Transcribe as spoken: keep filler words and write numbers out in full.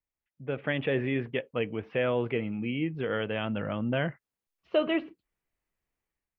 the franchisees get like with sales getting leads, or are they on their own there? So there's